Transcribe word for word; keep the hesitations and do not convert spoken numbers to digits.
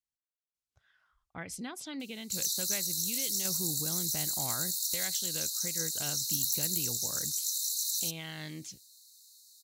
All right, so now it's time to get into it. So, guys, if you didn't know who Will and Ben are, they're actually the creators of the Gundy Awards. And